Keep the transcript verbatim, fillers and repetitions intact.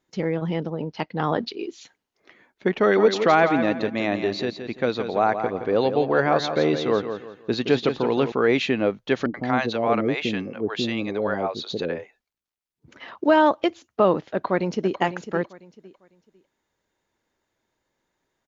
material handling technologies. Victoria, what's driving that demand? Is it because of a lack of available warehouse space, or is it just a proliferation of different kinds of automation that we're seeing in the warehouses today? Well, it's both, according to the experts.